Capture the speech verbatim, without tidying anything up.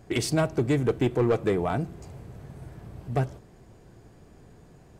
is not to give the people what they want, but